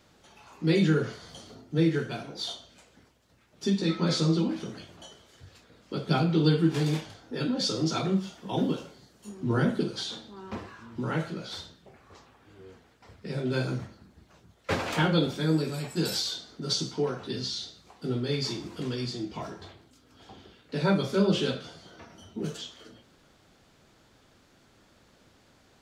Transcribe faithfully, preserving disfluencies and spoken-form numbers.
major, major battles to take my sons away from me. But God delivered me and my sons out of all of it. Miraculous. Wow. Miraculous. And uh, having a family like this, the support is an amazing, amazing part. To have a fellowship, which